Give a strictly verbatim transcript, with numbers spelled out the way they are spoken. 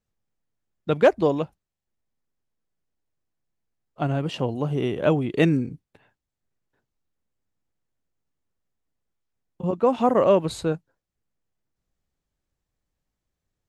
ده بجد والله. انا يا باشا والله قوي ان هو الجو حر اه بس.